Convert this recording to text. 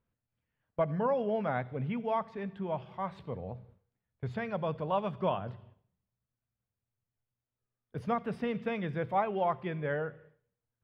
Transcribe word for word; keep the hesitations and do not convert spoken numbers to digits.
But Merle Womack, when he walks into a hospital to sing about the love of God, it's not the same thing as if I walk in there